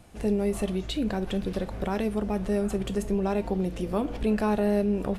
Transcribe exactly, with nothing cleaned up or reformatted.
De noi servicii în cadrul centrului de recuperare, e vorba de un serviciu de stimulare cognitivă, prin care